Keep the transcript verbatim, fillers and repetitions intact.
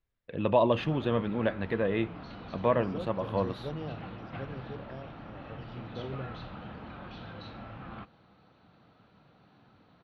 اللي بقلشوه زي ما بنقول احنا كده ايه، بره بالظبط. المسابقه يعني خالص. اسبانيا اسبانيا فرقه آه، من دوله